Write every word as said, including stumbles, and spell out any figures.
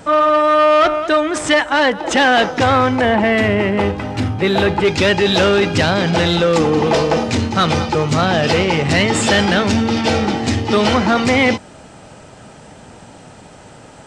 ओ तुमसे अच्छा कौन है, दिलो जिगर लो जान लो, हम तुम्हारे हैं सनम, तुम हमें